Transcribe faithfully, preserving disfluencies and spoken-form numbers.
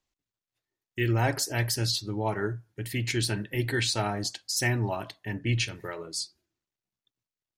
It lacks access to the water, but features an acre-sized sandlot and beach umbrellas.